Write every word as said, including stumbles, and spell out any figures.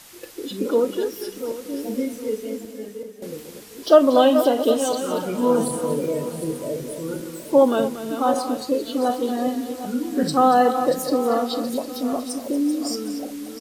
Isn't it gorgeous? John Malone's our guest. Former high school teacher, lovely man, retired but still writing lots and lots of things.